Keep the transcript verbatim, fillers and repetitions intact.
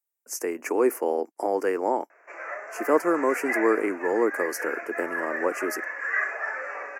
stay joyful all day long. She felt her emotions were a roller coaster, depending on what she was